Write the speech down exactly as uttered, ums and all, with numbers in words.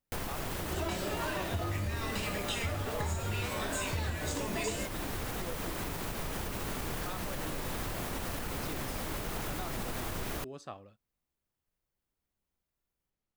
多少了？